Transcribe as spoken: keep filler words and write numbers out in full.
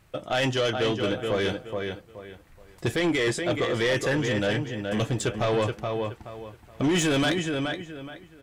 I enjoyed building I enjoyed it, building for, you. it for you. For you. The thing is, the thing I've got is, a V eight engine now, now, nothing to power. power. I'm using the mech.